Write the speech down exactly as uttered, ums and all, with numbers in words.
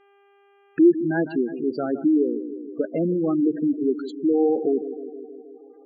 This magic is ideal for anyone looking to explore or